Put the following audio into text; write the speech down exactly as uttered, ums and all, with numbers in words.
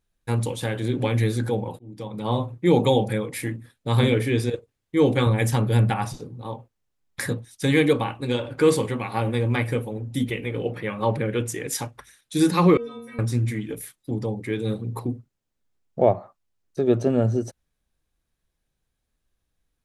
这样走下来，就是完全是跟我们互动。然后因为我跟我朋友去，然后很有趣的是，因为我朋友很爱唱歌很大声，然后陈轩就把那个歌手就把他的那个麦克风递给那个我朋友，然后我朋友就直接唱，就是他会有这种非常近距离的互动，我觉得真的很酷。哇，这个真的是